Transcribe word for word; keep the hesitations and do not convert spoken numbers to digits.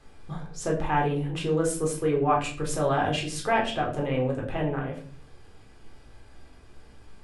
said Patty, and she listlessly watched Priscilla as she scratched out the name with a penknife.